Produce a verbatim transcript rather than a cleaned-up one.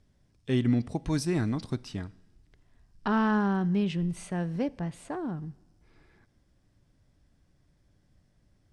Et ils m'ont proposé un entretien. Ah, mais je ne savais pas ça.